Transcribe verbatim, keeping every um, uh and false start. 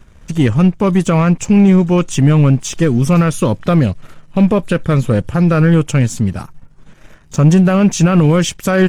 특히 헌법이 정한 총리 후보 지명 원칙에 우선할 수 없다며 헌법재판소에 판단을 요청했습니다. 전진당은 지난 오월 십사일